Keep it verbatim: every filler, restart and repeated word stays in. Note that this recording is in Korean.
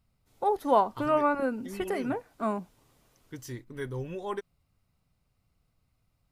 어, 좋아. 아, 근데 그러면은 실제 인물? 인물? 어. 그치. 근데 너무 어려.